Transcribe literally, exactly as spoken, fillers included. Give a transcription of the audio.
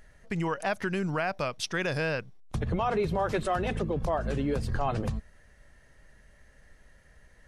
In your afternoon wrap-up, straight ahead. The commodities markets are an integral part of the U S economy.